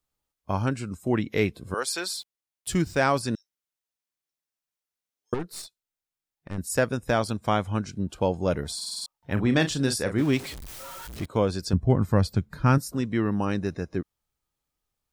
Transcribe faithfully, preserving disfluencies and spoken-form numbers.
one hundred forty-eight verses, two thousand words, and seven thousand five hundred twelve letters. And we mention this every week because it's important for us to constantly be reminded that there